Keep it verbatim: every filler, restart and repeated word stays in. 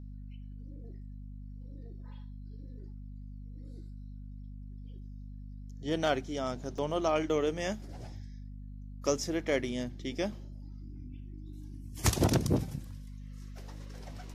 ये नर की आंख है, दोनों लाल डोरे में है, कल्सरे टेडी हैं, ठीक है।